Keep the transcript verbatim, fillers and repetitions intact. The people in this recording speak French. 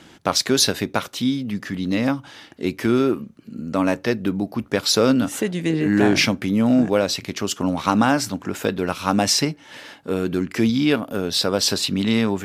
parce que ça fait partie du culinaire et que dans la tête de beaucoup de personnes, c'est du végétal. Le champignon, ouais. voilà, c'est quelque chose que l'on ramasse, donc le fait de le ramasser, euh, de le cueillir, euh, ça va s'assimiler au